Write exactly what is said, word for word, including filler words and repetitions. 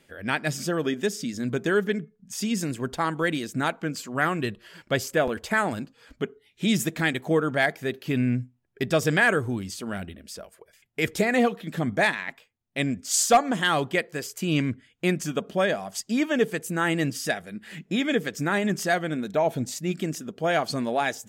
Not necessarily this season, but there have been seasons where Tom Brady has not been surrounded by stellar talent, but he's the kind of quarterback that can, it doesn't matter who he's surrounding himself with. If Tannehill can come back and somehow get this team into the playoffs, even if it's nine and seven, even if it's nine and seven and the Dolphins sneak into the playoffs on the last